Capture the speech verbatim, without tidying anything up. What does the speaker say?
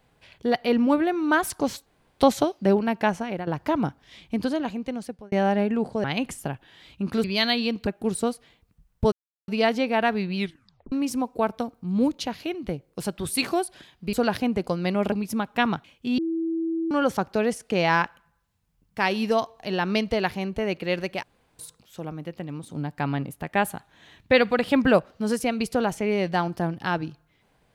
La, el mueble más costoso de una casa era la cama. Entonces la gente no se podía dar el lujo de una extra. Incluso si vivían ahí en recursos, podía llegar a vivir en un mismo cuarto mucha gente. O sea, tus hijos viven la gente con menos misma cama. Y uno de los factores que ha caído en la mente de la gente de creer de que solamente tenemos una cama en esta casa. Pero, por ejemplo, no sé si han visto la serie de Downton Abbey.